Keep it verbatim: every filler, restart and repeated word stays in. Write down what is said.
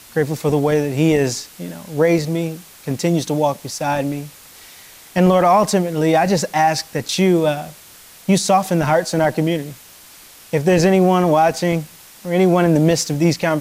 Grateful for the way that he has, you know, raised me, continues to walk beside me. And Lord, ultimately, I just ask that you, uh, you soften the hearts in our community. If there's anyone watching or anyone in the midst of these